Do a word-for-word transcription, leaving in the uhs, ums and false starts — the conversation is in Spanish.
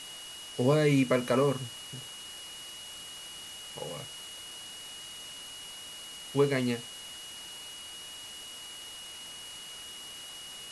Joder, y para el calor. Joder, fue caña.